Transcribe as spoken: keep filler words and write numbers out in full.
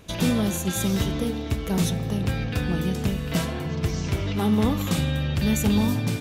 因為是聖潔的、救贖的、唯一的。那麼，那什麼？